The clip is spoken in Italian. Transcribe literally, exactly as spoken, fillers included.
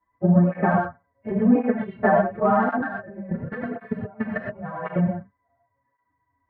unica, e l'unica città virtuale è